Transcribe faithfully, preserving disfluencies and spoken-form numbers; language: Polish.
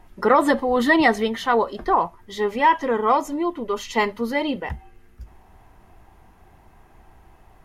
Grozę położenia zwiększało i to, że wiatr rozmiótł do szczętu Zeribę.